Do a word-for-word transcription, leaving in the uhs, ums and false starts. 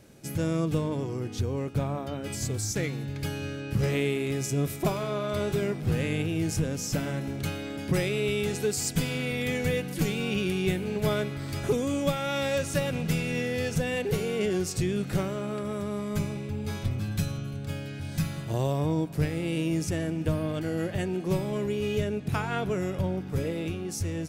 The Lord your God. So sing. Praise the Father, praise the Son, praise the Spirit, three in one, who was and is and is to come. All praise and honor and glory and power, all praises